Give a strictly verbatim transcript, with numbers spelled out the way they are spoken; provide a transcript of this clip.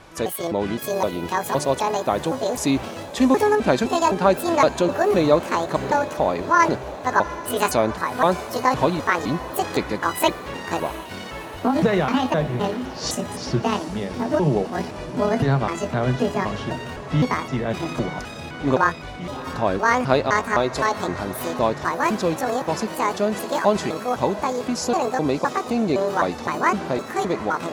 直無與自然研究所在大中表示，全部都提出印太戰略儘管未有提及到台灣，不過事實上台灣絕對可以扮演積極嘅角色。佢話：在亞太平時時代裡面，我我們經常把台灣這方式第一自己安全不好。佢話：台灣喺亞太再平衡時代，台灣最重要角色就係將自己安全顧好。第二，必須令到美國、北京認為台灣係區域和平